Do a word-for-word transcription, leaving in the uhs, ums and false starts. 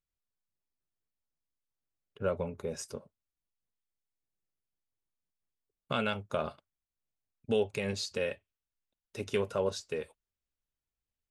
ドラゴンクエスト。まあなんか、冒険して、敵を倒して、